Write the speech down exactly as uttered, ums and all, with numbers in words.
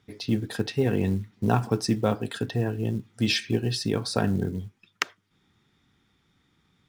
Objektive Kriterien, nachvollziehbare Kriterien, wie schwierig sie auch sein mögen.